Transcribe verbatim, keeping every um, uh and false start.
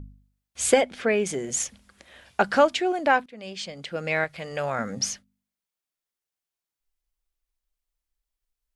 Set phrases. A cultural indoctrination to American norms.